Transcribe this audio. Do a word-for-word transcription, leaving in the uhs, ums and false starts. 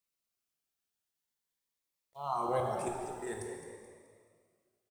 Ah, bueno, aquí también.